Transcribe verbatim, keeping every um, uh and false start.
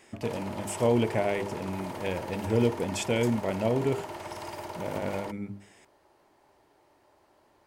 En, en vrolijkheid en, uh, en hulp en steun waar nodig. Um,